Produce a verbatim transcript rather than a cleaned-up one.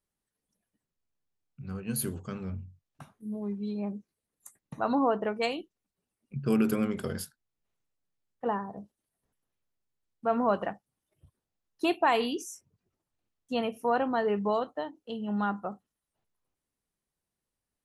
No, yo estoy buscando. Muy bien. Vamos a otro, ¿ok? Todo lo tengo en mi cabeza. Claro. Vamos a otra. ¿Qué país tiene forma de bota en un mapa?